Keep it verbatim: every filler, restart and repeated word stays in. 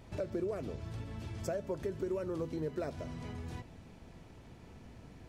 Al peruano. ¿Sabes por qué el peruano no tiene plata?